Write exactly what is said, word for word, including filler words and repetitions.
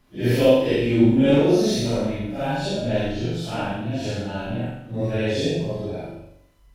Le flotte più numerose si trovano in Francia, Belgio, Spagna, Germania, Norvegia e Portogallo.